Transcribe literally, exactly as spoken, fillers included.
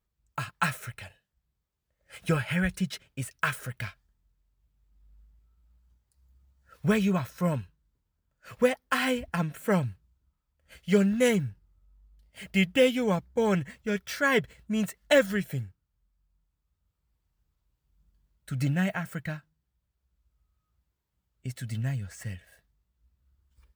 are African. Your heritage is Africa. Where you are from, where I am from, your name, the day you were born, your tribe means everything. To deny Africa is to deny yourself.